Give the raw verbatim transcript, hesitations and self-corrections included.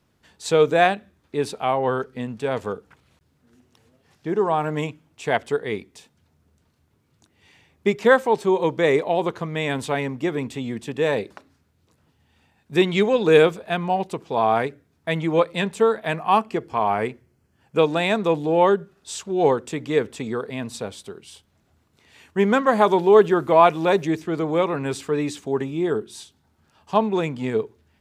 So that is our endeavor. Deuteronomy chapter eight. Be careful to obey all the commands I am giving to you today. Then you will live and multiply, and you will enter and occupy the land the Lord swore to give to your ancestors. Remember how the Lord your God led you through the wilderness for these forty years, humbling you